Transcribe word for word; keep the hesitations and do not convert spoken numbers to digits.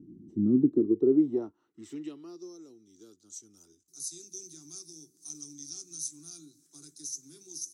General Ricardo Trevilla hizo un llamado a la unidad nacional. Haciendo un llamado a la unidad nacional para que sumemos